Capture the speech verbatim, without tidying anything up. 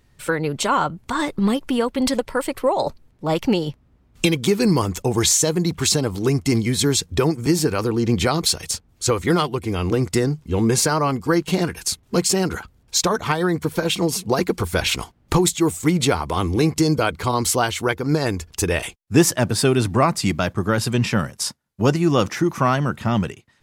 for a new job, but might be open to the perfect role, like me. In a given month, over seventy percent of LinkedIn users don't visit other leading job sites. So if you're not looking on LinkedIn, you'll miss out on great candidates like Sandra. Start hiring professionals like a professional. Post your free job on linkedin dot com slash recommend today. This episode is brought to you by Progressive Insurance. Whether you love true crime or comedy,